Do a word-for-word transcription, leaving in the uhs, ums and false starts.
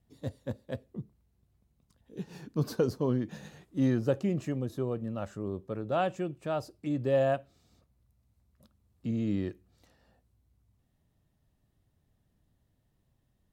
Ну, це знову. І закінчуємо сьогодні нашу передачу. Час іде. І